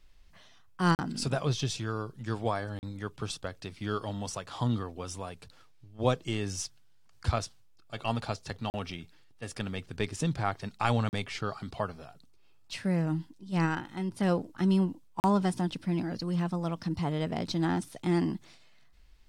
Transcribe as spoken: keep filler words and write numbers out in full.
Um, so that was just your, your wiring, your perspective, your almost like hunger was like, what is cusp, like on the cusp technology that's going to make the biggest impact? And I want to make sure I'm part of that. True. Yeah. And so, I mean, all of us entrepreneurs, we have a little competitive edge in us. And